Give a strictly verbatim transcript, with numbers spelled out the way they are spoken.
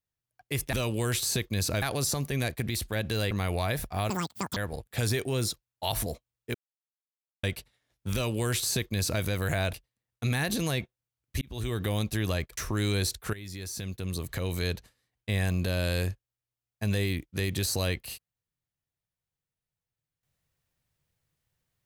if that's the worst sickness, I, that was something that could be spread to like my wife, I would like feel terrible because it was awful. It was like the worst sickness I've ever had. Imagine like people who are going through like truest, craziest symptoms of COVID and, uh, and they, they just like,